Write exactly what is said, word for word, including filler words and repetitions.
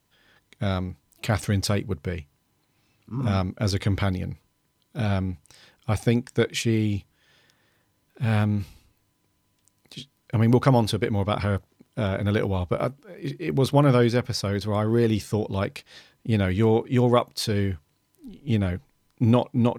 um, Catherine Tate would be mm. um, as a companion. Um, I think that she, um, I mean, we'll come on to a bit more about her uh, in a little while, but I, it was one of those episodes where I really thought, like, you know, you're you're up to, you know, not not